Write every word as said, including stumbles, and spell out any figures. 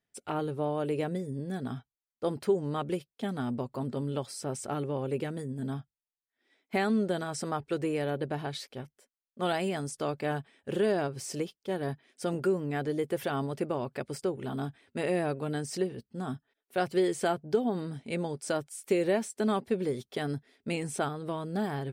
allvarliga minerna, de tomma blickarna bakom de låtsas allvarliga minerna, händerna som applåderade behärskat, några enstaka rövslickare som gungade lite fram och tillbaka på stolarna med ögonen slutna för att visa att de, i motsats till resten av publiken, minsann var